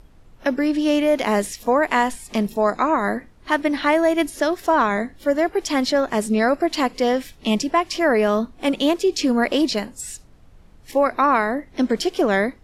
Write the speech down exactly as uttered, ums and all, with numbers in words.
abbreviated as four S and four R, have been highlighted so far for their potential as neuroprotective, antibacterial, and anti-tumor agents. four R, in particular,